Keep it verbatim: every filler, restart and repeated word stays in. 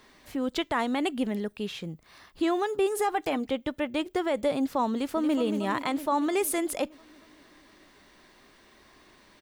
future time and a given location. Human beings have attempted to predict the weather informally for millennia and formally since it